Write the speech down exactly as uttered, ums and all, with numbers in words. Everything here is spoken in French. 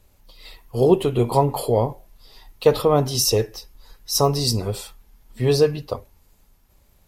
Route de Grande Croix, quatre-vingt-dix-sept, cent dix-neuf Vieux-Habitants